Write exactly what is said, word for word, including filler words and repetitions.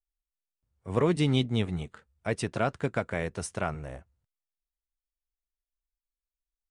Вроде не дневник, а тетрадка какая-то странная.